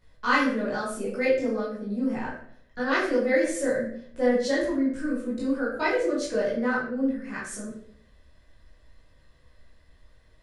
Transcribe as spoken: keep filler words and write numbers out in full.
I have known Elsie a great deal longer than you have, and I feel very certain that a gentle reproof would do her quite as much good and not wound her half so much.